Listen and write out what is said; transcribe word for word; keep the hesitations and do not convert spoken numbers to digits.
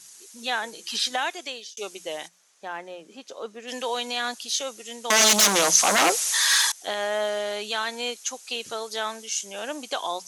Yani kişiler de değişiyor bir de. Yani hiç öbüründe oynayan kişi öbüründe oynamıyor falan. Ee, yani çok keyif alacağını düşünüyorum. Bir de alt